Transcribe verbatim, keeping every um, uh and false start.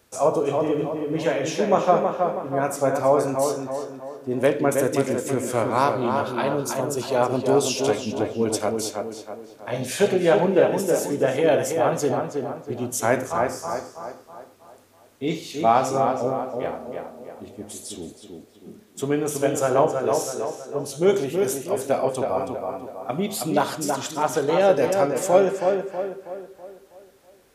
Das Auto, in dem Michael Schumacher im Jahr zweitausend den Weltmeistertitel für Ferrari nach einundzwanzig Jahren Durststrecken geholt hat. Ein Vierteljahrhundert ist das wieder her, das ist Wahnsinn, wie die Zeit reist. Ich rase auch, ja, ich gebe es zu. Zumindest wenn es erlaubt ist und es möglich ist auf der Autobahn. Am liebsten nachts, die Straße leer, der Tank voll.